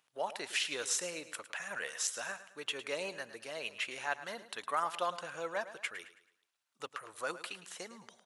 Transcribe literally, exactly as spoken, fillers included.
What if she essayed for Paris that which again and again she had meant to graft onto her repertory? The provoking thimble.